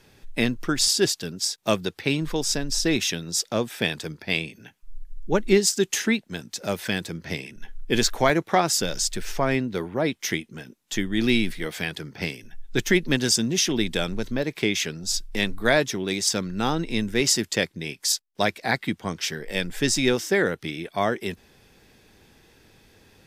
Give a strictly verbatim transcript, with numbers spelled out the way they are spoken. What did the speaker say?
and persistence of the painful sensations of phantom pain. What is the treatment of phantom pain? It is quite a process to find the right treatment to relieve your phantom pain. The treatment is initially done with medications and gradually some non-invasive techniques like acupuncture and physiotherapy are in